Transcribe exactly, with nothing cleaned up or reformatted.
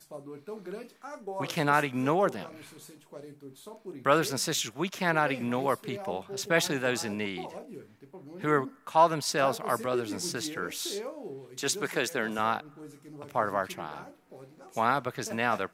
We cannot ignore them. Brothers and sisters, we cannot ignore people, especially those in need, who are, call themselves our brothers and sisters, just because they're not a part of our tribe. Why? Because now they're